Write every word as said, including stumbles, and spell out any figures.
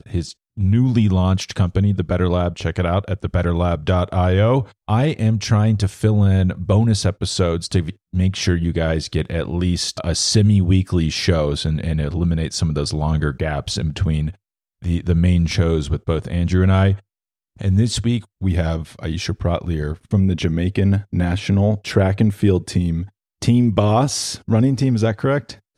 his newly launched company, The Better Lab. Check it out at the better lab dot io. I am trying to fill in bonus episodes to make sure you guys get at least a semi-weekly shows and, and eliminate some of those longer gaps in between the, the main shows with both Andrew and I. And this week we have Aisha Pratlier from the Jamaican national track and field team, team boss, running team. Is that correct?